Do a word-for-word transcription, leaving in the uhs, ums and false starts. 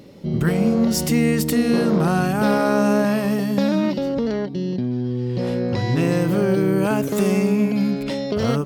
brings tears to my eyes whenever I think